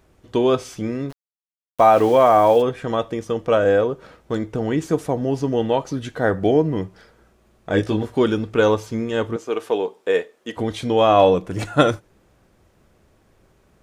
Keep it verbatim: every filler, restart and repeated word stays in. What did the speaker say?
tô assim, parou a aula, chamar atenção pra ela, falou, então esse é o famoso monóxido de carbono? Aí todo mundo ficou olhando pra ela assim, aí a professora falou, é, e continuou a aula, tá ligado?